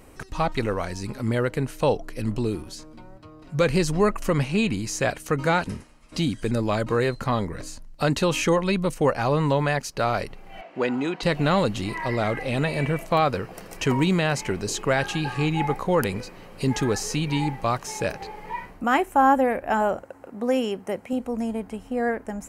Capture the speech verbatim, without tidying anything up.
popularizing American folk and blues. But his work from Haiti sat forgotten deep in the Library of Congress until shortly before Alan Lomax died, when new technology allowed Anna and her father to remaster the scratchy Haiti recordings into a C D box set. My father uh, believed that people needed to hear them